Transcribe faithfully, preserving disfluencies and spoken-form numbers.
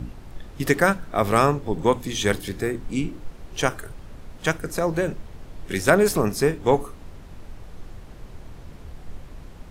И така Авраам подготви жертвите и чака. Чака цял ден. При зале слънце Бог